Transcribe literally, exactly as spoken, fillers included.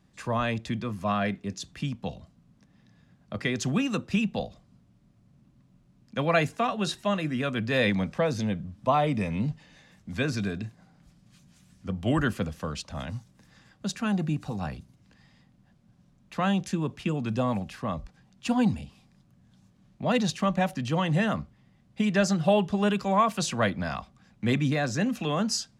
try to divide its people. Okay, it's we the people. Now, what I thought was funny the other day when President Biden visited the border for the first time was trying to be polite, trying to appeal to Donald Trump. Join me. Why does Trump have to join him? He doesn't hold political office right now. Maybe he has influence,